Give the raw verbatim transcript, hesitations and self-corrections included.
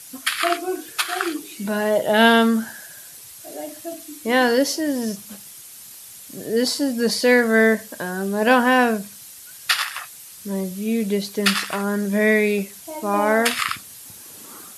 But um yeah, this is this is the server. um I don't have my view distance on very far,